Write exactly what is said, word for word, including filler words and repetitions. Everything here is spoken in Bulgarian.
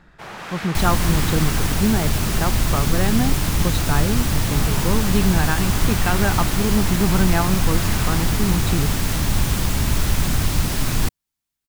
В началото на учебната година е така, по това време баща ѝ на Център вдигна раницата и каза: абсолютно ти забранява да ходиш с това нещо на училище.